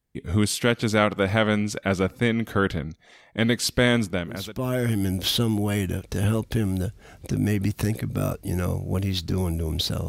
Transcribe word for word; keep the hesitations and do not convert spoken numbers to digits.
who stretches out the heavens as a thin curtain and expands them. Inspire him in some way to, to help him to, to maybe think about, you know, what he's doing to himself.